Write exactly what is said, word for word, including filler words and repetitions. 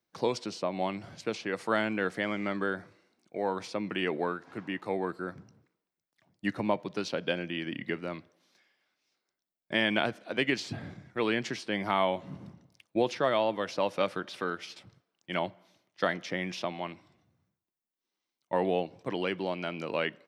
close to someone, especially a friend or a family member or somebody at work, could be a coworker, you come up with this identity that you give them. And I, th- I think it's really interesting how we'll try all of our self-efforts first, you know, try and change someone. Or we'll put a label on them that, like,